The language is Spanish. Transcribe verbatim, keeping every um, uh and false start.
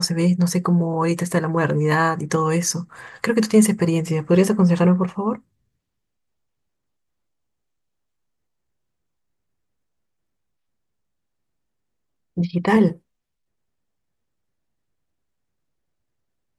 se ve, no sé cómo ahorita está la modernidad y todo eso. Creo que tú tienes experiencia. ¿Podrías aconsejarme, por favor? Digital.